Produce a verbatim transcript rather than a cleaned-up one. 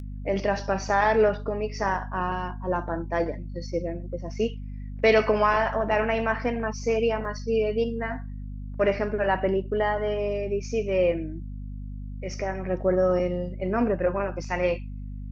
el traspasar los cómics a, a, a la pantalla. No sé si realmente es así, pero como a, a dar una imagen más seria, más fidedigna. Por ejemplo, la película de D C de... es que ahora no recuerdo el, el nombre, pero bueno, que sale